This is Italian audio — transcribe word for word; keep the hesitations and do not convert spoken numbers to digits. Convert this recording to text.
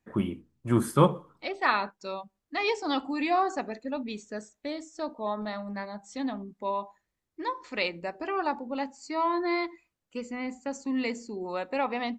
qui, giusto? Esatto. No, io sono curiosa perché l'ho vista spesso come una nazione un po' non fredda, però la popolazione che se ne sta sulle sue, però ovviamente